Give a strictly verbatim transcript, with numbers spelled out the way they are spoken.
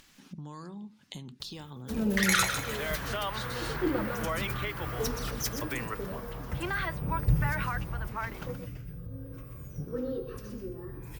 Moral and Kiala. There are some who are incapable of being reformed. Tina has worked very hard for the party.